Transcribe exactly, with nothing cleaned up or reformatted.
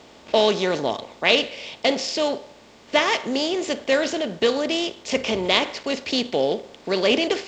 all year long, right? And so that means that there's an ability to connect with people relating to